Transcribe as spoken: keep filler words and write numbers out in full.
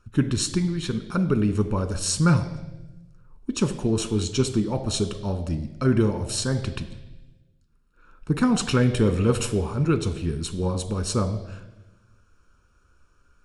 who could distinguish an unbeliever by the smell, which of course was just the opposite of the odor of sanctity. The Count's claim to have lived for hundreds of years was, by some,